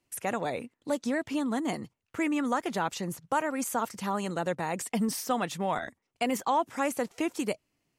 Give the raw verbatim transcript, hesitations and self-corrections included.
getaway, like European linen, premium luggage options, buttery soft Italian leather bags, and so much more. And is all priced at fifty to